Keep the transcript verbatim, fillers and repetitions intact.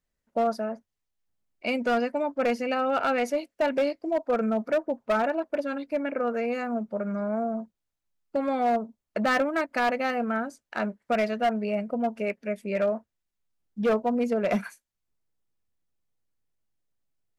cosas. Entonces, como por ese lado, a veces tal vez es como por no preocupar a las personas que me rodean o por no, como dar una carga además, a- por eso también como que prefiero yo con mi soledad.